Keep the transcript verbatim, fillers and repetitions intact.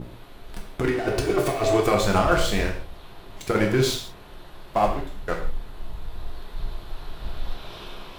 but he identifies with us in our sin. Studied this five weeks ago.